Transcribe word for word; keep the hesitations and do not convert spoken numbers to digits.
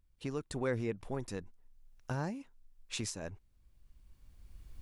He looked to where he had pointed. "I?" she said.